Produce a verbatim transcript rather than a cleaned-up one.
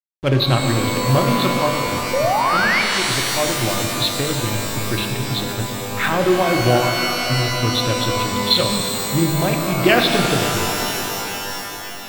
But it's not realistic. Money is a part of life. Money is a part of life, is fair game for Christian to consider. How do I walk in the footsteps of Jesus? So, we might be destined for that.